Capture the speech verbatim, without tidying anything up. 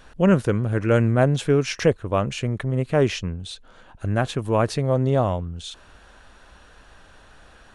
One of them had learned Mansfield's trick of answering communications, and that of writing on the arms.